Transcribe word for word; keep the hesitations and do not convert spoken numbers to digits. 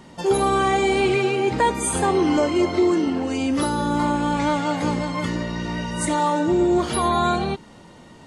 為得心裏半回望，就肯